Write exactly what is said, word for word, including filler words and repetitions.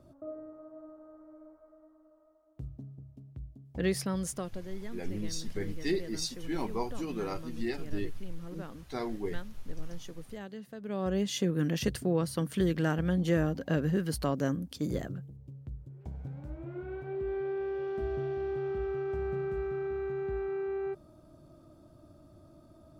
La municipalité est située en bordure de la rivière des Outaouais. Men det var den tjugofjärde februari tjugohundratjugotvå som flyglarmen ljöd över huvudstaden Kiev.